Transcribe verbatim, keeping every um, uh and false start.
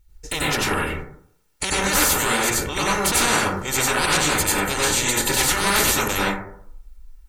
injury. In this phrase, long-term is an adjective that's used to describe something.